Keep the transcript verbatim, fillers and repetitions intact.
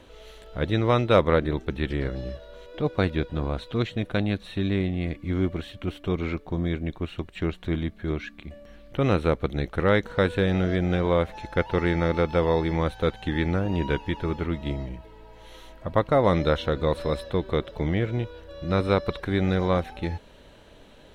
Один Ванда бродил по деревне. То пойдет на восточный конец селения и выпросит у сторожа кумирни кусок черствой лепешки, то на западный край к хозяину винной лавки, который иногда давал ему остатки вина, недопитого другими. А пока Ванда шагал с востока от кумирни на запад к винной лавке,